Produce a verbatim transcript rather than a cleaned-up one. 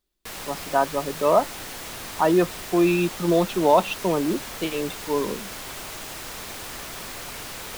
pelas cidades ao redor. Aí eu fui pro Monte Washington ali, tem tipo